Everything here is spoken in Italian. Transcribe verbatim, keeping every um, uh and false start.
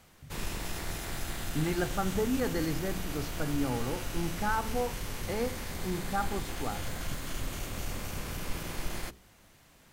Nella fanteria dell'esercito spagnolo un capo è un capo squadra.